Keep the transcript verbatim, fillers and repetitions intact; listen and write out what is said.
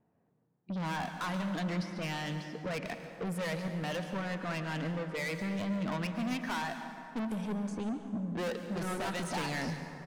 Yeah, I don't understand. Like, is there a hidden metaphor going on in the very, very end? The only thing I caught. In the hidden scene? The, the no, seventh singer.